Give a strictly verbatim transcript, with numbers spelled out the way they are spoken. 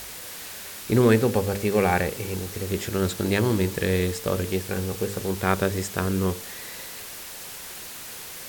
in un momento un po' particolare, è inutile che ce lo nascondiamo, mentre sto registrando questa puntata si stanno